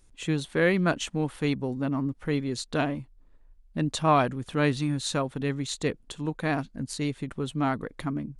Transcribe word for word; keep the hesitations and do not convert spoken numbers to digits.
She was very much more feeble than on the previous day, and tired with raising herself at every step to look out and see if it was Margaret coming.